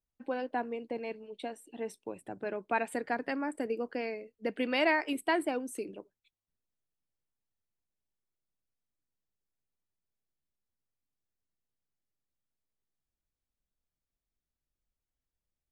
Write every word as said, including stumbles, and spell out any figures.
puede también tener muchas respuestas, pero para acercarte más te digo que de primera instancia es un síndrome.